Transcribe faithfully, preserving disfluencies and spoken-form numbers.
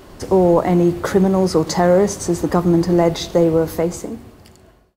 Or any criminals or terrorists, as the government alleged they were facing?